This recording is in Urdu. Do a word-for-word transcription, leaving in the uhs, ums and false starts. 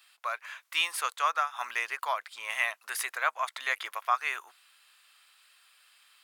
پر تین سو چودہ حملے ریکارڈ کیے ہیں۔ دوسری طرف آسٹریلیا کی وفاقی